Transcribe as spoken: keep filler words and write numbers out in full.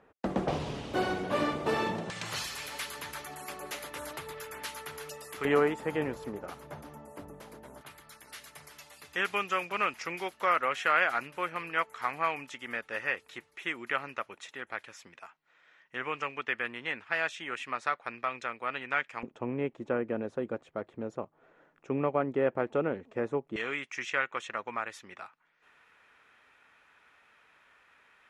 브이오에이 세계뉴스입니다. 일본 정부는 중국과 러시아의 안보협력 강화 움직임에 대해 깊이 우려한다고 칠 일 밝혔습니다. 일본 정부 대변인인 하야시 요시마사 관방장관은 이날 경... 정례 기자회견에서 이같이 밝히면서 중러 관계의 발전을 계속 예의 주시할 것이라고 말했습니다.